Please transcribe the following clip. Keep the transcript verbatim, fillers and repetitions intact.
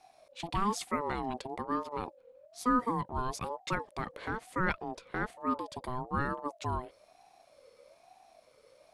She gazed for a moment in bewilderment, saw who it was, and jumped up, half frightened, half ready to go wild with joy.